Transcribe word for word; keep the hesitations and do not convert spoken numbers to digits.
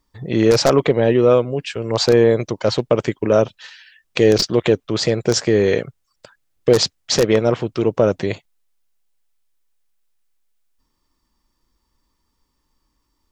Y es algo que me ha ayudado mucho. No sé en tu caso particular qué es lo que tú sientes que pues se viene al futuro para ti.